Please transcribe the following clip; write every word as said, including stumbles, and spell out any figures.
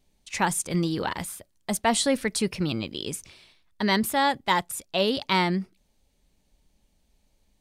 trust in the U S, especially for two communities. AMEMSA, that's A M